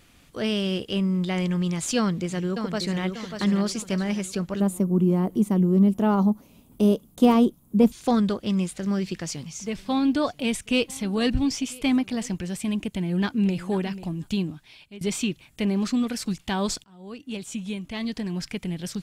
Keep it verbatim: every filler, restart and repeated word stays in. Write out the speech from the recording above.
Eh, en la denominación de salud ocupacional a nuevo sistema de gestión por la seguridad y salud en el trabajo, eh, ¿qué hay de fondo en estas modificaciones? De fondo es que se vuelve un sistema que las empresas tienen que tener una mejora continua. Es decir, tenemos unos resultados a hoy y el siguiente año tenemos que tener resultados